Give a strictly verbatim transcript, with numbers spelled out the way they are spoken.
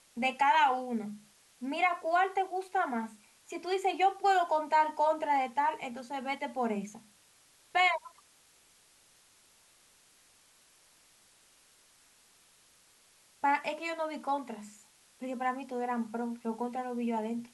de cada uno. Mira cuál te gusta más. Si tú dices, yo puedo contar contra de tal, entonces vete por esa. Pero pa- es que yo no vi contras, porque para mí todo eran pro, los contras los vi yo adentro.